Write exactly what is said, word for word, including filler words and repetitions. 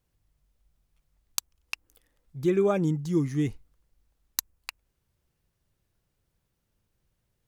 Jelewanin diyo jue.